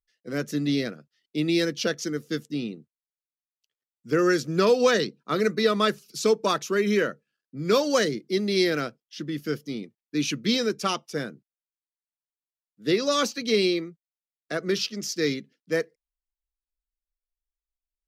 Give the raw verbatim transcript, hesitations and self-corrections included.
and that's Indiana. Indiana checks in at fifteen. There is no way, I'm going to be on my soapbox right here, no way Indiana should be fifteen. They should be in the top ten. They lost a game at Michigan State that